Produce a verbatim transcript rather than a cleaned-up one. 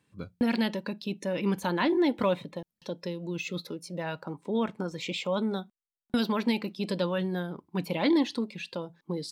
Да. Наверное, это какие-то эмоциональные профиты, что ты будешь чувствовать себя комфортно, защищенно. Возможно, и какие-то довольно материальные штуки, что мы